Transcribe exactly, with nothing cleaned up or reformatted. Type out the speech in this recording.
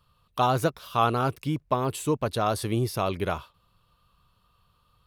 قازق خانات کی پانچ سو پچاس ویں سالگرہ